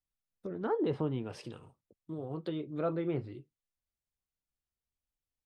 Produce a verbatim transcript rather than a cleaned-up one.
それなんでソニーが好きなの？もう本当にブランドイメージ？